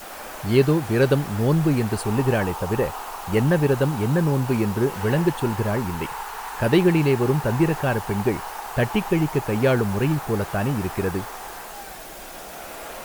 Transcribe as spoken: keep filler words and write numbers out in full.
ஏதோ விரதம் நோன்பு என்று சொல்லுகிறாளே தவிர என்ன விரதம் என்ன நோன்பு என்று விளங்கச் சொல்கிறாள் இல்லை. கதைகளிலே வரும் தந்திரக்கார பெண்கள் தட்டிக் கழிக்க கையாளும் முறையைப் போலத்தானே இருக்கிறது.